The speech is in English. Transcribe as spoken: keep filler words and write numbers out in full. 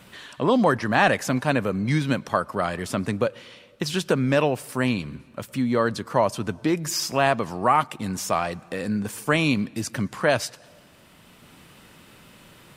A little more dramatic, some kind of amusement park ride or something, but it's just a metal frame a few yards across with a big slab of rock inside, and the frame is compressed